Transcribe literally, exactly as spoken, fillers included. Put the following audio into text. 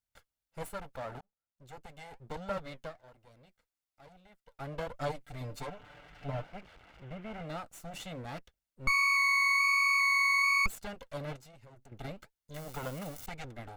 ಹೆಸರು ಕಾಳು ಜೊತೆಗೆ ಬೆಲ್ಲ Vita organic, eyelift under I cream gel, classic, ಬಿದಿರಿನ ಸುಶಿ mat, instant energy health drink ಇವುಗಳನ್ನು ತೆಗೆದುಬಿಡು.